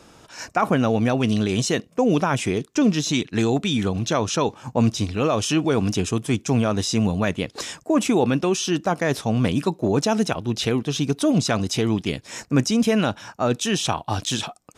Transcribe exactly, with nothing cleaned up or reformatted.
待会儿呢，我们要为您连线东吴大学政治系刘碧荣教授，我们请刘老师为我们解说最重要的新闻外电。过去我们都是大概从每一个国家的角度切入，这是一个纵向的切入点。那么今天呢，呃，至少啊，至少